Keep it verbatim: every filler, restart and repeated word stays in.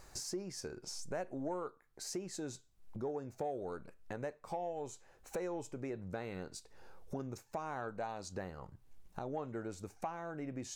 ceases. That work ceases going forward, and that cause fails to be advanced when the fire dies down. I wonder, does the fire need to be